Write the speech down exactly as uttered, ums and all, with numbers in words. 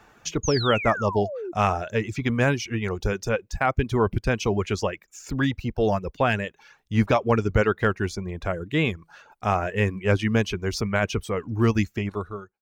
to play her at that level, uh, if you can manage, you know, to, to tap into her potential, which is like three people on the planet, you've got one of the better characters in the entire game. Uh, and as you mentioned, there's some matchups that really favor her.